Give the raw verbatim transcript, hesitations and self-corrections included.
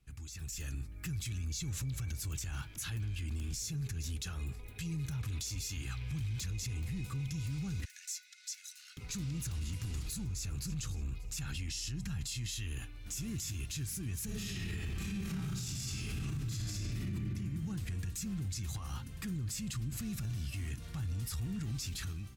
步向前，更具领袖风范的作家才能与您相得益彰。B M W 七系为您呈现月供低于万元的行动计划，祝您早一步坐享尊宠，驾驭时代趋势。即日起至四月三十日， B M W 七系月供低于万元的金融计划，更有七重非凡礼遇，伴您从容启程。